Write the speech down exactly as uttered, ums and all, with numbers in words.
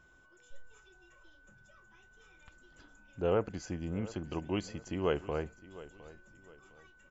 давай присоединимся к другой сети wi fi